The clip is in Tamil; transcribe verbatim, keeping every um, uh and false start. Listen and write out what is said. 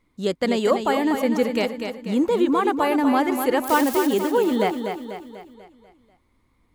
எத்தனையோ பயணம் செஞ்சிருக்கேன், இந்த விமான பயணம் மாதிரி சிறப்பானது எதுவும் இல்ல.